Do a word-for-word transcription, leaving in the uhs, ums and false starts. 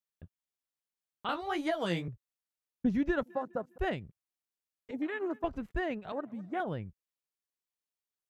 I'm only yelling because you did a fucked up thing. If you didn't do a fucked up thing, I wouldn't be yelling.